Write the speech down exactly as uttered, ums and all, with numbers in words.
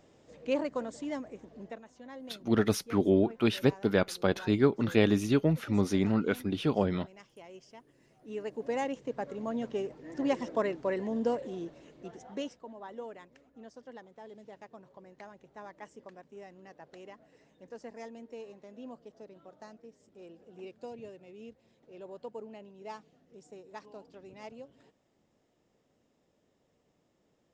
wurde das Büro durch Wettbewerbsbeiträge und Realisierung für Museen und öffentliche Räume.